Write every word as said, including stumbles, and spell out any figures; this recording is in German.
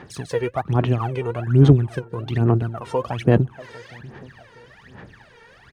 sehr viel pragmatischer rangehen und dann Lösungen finden und die dann, und dann erfolgreich werden.